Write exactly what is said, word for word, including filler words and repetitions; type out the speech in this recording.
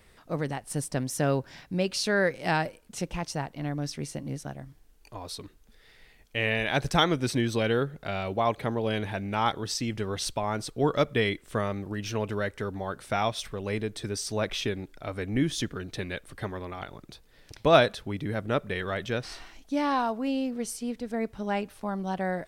over that system. So make sure uh, to catch that in our most recent newsletter. Awesome. And at the time of this newsletter, uh, Wild Cumberland had not received a response or update from Regional Director Mark Faust related to the selection of a new superintendent for Cumberland Island. But we do have an update, right, Jess? Yeah, we received a very polite form letter